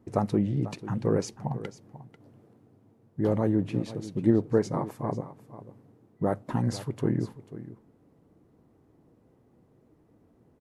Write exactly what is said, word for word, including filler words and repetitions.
and to yield and to respond. We honor you, Jesus. We give you praise, our Father. We are thankful to you.